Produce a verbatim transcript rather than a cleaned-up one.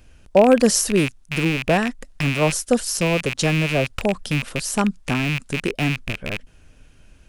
All the suite drew back, and Rostov saw the general talking for some time to the emperor.